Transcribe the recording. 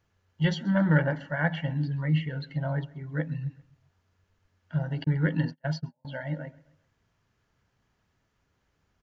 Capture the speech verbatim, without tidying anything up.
Just remember that fractions and ratios can always be written, uh, they can be written as decimals, right? Like